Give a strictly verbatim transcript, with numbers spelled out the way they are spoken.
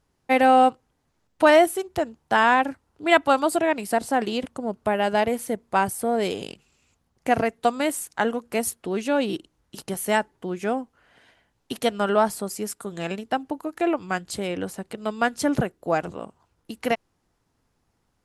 Pero puedes intentar, mira, podemos organizar salir como para dar ese paso de que retomes algo que es tuyo y, y que sea tuyo y que no lo asocies con él, ni tampoco que lo manche él, o sea, que no manche el recuerdo. Y